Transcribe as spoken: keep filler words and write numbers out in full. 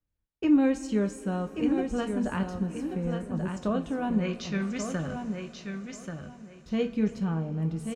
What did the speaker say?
Immerse yourself in the pleasant atmosphere of the Stolterer Nature Reserve. Take your time and